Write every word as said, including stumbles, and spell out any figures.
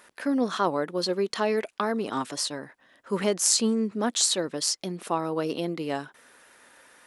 Colonel Howard was a retired Army officer who had seen much service in faraway India.